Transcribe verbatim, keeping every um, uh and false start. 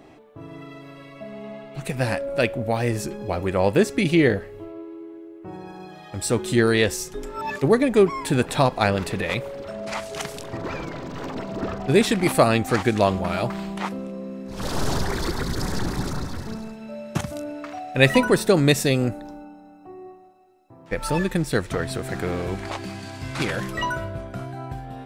Look at that. Like, why is it, why would all this be here? I'm so curious. So we're going to go to the top island today. So they should be fine for a good long while. And I think we're still missing... Okay, I'm still in the conservatory, so if I go here...